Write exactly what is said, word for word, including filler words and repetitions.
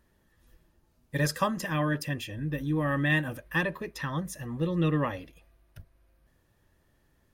It has come to our attention that you are a man of adequate talents and little notoriety.